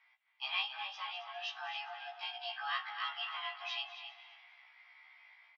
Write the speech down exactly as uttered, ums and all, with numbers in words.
Eraikuntza buruzko liburu teknikoak argitaratu zituen.